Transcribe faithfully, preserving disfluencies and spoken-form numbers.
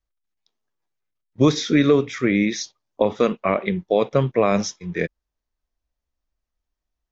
Bush willow trees often are important plants in their